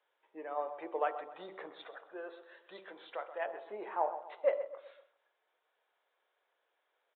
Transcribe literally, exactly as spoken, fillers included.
You know, people like to deconstruct this, deconstruct that to see how it ticks.